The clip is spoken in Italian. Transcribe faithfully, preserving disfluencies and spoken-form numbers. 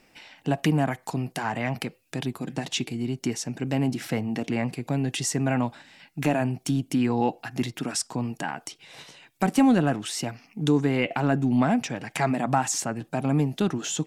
la pena raccontare, anche per ricordarci che i diritti è sempre bene difenderli, anche quando ci sembrano garantiti o addirittura scontati. Partiamo dalla Russia, dove alla Duma, cioè la Camera bassa del Parlamento russo,